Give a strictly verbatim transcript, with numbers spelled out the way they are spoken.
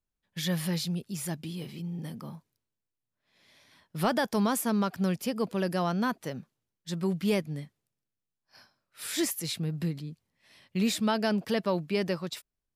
że weźmie i zabije winnego. Wada Thomasa McNulty'ego polegała na tym, że był biedny. Wszyscyśmy byli. Lish Magan klepał biedę, choć